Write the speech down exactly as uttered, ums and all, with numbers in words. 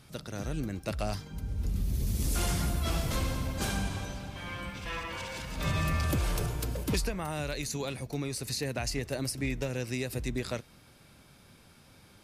استقرار المنطقة. اجتمع رئيس الحكومة يوسف الشاهد عشية أمس بدار الضيافة بقرطاج